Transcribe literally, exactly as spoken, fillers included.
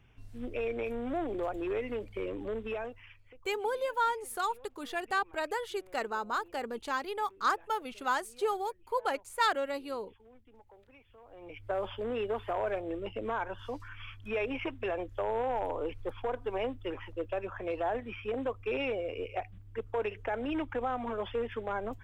en el mundo, a nivel mundial. તે મૂલ્યવાન soft કુશળતા પ્રદર્શિત કરવામાં કર્મચારીનો આત્મવિશ્વાસ જોવો ખૂબ જ સારો રહ્યો. En Estados Unidos, ahora en el mes de marzo, y ahí se plantó este, fuertemente el secretario general diciendo que, que por el camino que vamos los seres humanos